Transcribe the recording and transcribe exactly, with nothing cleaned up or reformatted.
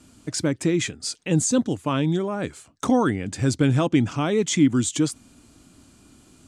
expectations, and simplifying your life. Corient has been helping high achievers just